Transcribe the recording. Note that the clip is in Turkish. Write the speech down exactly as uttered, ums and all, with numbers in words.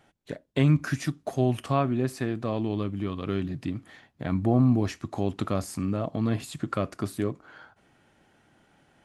Ya en küçük koltuğa bile sevdalı olabiliyorlar, öyle diyeyim. Yani bomboş bir koltuk aslında. Ona hiçbir katkısı yok.